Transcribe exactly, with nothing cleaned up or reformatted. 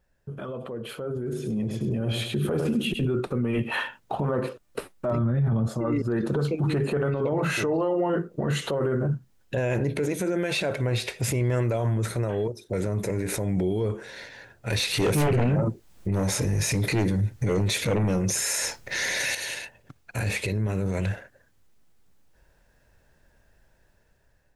Ela pode fazer sim, assim, acho que faz sentido também conectar, né, em relação às letras, porque querendo ou não, um show é uma, uma história, né? É, nem precisa nem fazer um mashup, mas tipo assim, emendar uma música na outra, fazer uma transição boa. Acho que ia ficar. Uhum. Nossa, ia ser incrível. Eu não espero menos. Acho que é animado agora.